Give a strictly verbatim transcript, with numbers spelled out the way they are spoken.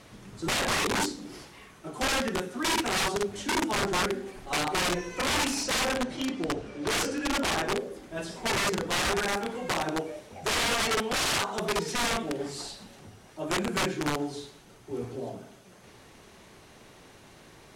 So that means, according to the three thousand two hundred thirty-seven people listed in the Bible, that's according to the Biographical Bible, there are a lot of examples of individuals who have blown it.